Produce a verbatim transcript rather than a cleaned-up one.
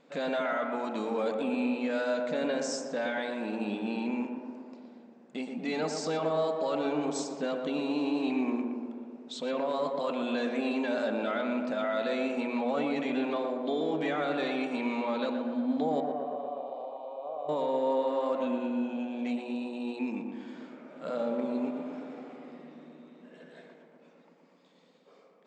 نعبد وإياك نستعين اهدنا الصراط المستقيم صراط الذين أنعمت عليهم غير المغضوب عليهم ولا الضالين آمين.